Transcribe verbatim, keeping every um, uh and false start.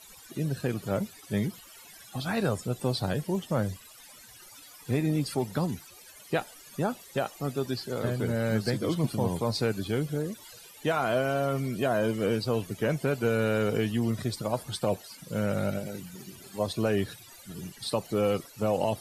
In de gele trui, denk ik. Was hij dat? Dat was hij, volgens mij. Reed hij niet voor Gan? Ja, ja, ja. Nou, dat is. Uh, en uh, ik denk ook nog van Français de Jeuve. Ja, um, ja, zoals bekend, hè, de uh, Ewan gisteren afgestapt, uh, was leeg, stapte wel af